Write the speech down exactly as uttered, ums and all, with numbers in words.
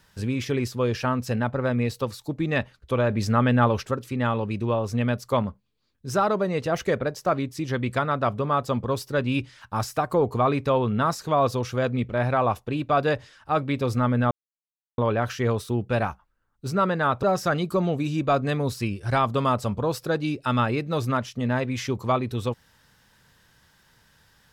Zvýšili svoje šance na prvé miesto v skupine, ktoré by znamenalo štvrťfinálový duel s Nemeckom. Zároveň je ťažké predstaviť si, že by Kanada v domácom prostredí a s takou kvalitou naschvál so Švédmi prehrala v prípade, ak by to znamenalo ľahšieho súpera. Znamená to, že sa nikomu vyhýbať nemusí, hrá v domácom prostredí a má jednoznačne najvyššiu kvalitu zo